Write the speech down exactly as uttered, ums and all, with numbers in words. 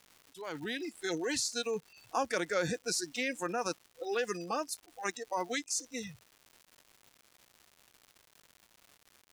Do I really feel rested, or I've got to go hit this again for another eleven months before I get my weeks again?